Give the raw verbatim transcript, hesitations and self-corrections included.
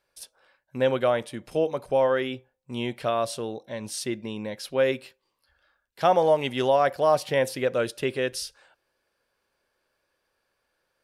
And then we're going to Port Macquarie, Newcastle, and Sydney next week. Come along if you like. Last chance to get those tickets.